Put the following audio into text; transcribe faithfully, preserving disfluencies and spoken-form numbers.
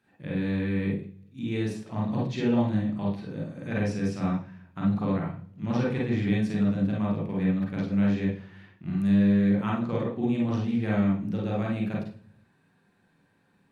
Jest on oddzielony od R S S-a Ancora. Może kiedyś więcej na ten temat opowiem. No w każdym razie Ancor uniemożliwia dodawanie